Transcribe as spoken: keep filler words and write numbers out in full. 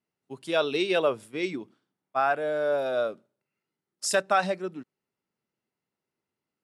Porque a lei, ela veio para setar a regra do jogo.